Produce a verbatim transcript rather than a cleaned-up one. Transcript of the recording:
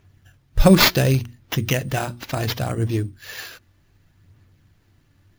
post day to get that five star review.